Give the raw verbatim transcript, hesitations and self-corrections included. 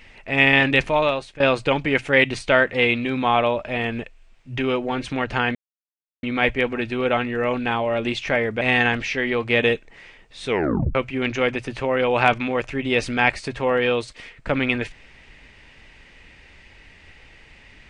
And if all else fails, don't be afraid to start a new model and do it once more time. You might be able to do it on your own now, or at least try your best, and I'm sure you'll get it. So, hope you enjoyed the tutorial. We'll have more three D S Max tutorials coming in the